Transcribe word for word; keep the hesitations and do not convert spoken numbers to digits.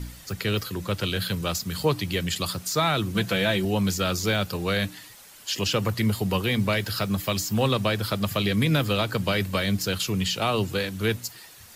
סכרת חלוקת הלחם והסמיכות, הגיע משלחת צה"ל, באמת היה אירוע מזעזע, אתה רואה שלושה בתים מחוברים, בית אחד נפל שמאלה, בית אחד נפל ימינה, ורק הבית באמצע איכשהו נשאר, ובאמת